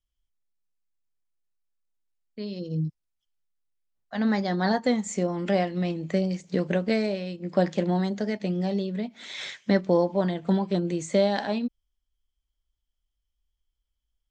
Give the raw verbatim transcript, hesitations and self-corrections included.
Sí. Bueno, me llama la atención realmente. Yo creo que en cualquier momento que tenga libre me puedo poner como quien dice, ay,